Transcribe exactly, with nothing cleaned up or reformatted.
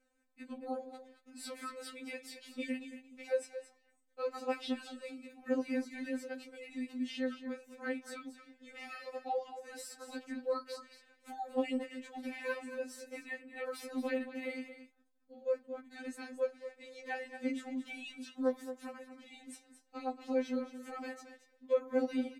in the world, so long as we get to community, because a collection is something really as good as a community that can be shared with, right? So you have all of this collected works for one individual to have this, and it never feels like a day. What, what good is that? What, and that individual gains growth from it, gains uh, pleasure from it, but really